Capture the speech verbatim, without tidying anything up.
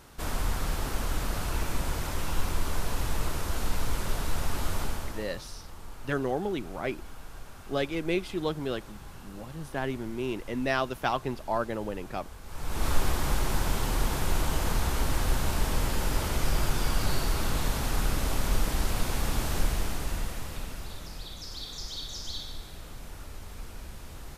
This. They're normally right. Like, it makes you look and be like, what does that even mean? And now the Falcons are going to win in cover.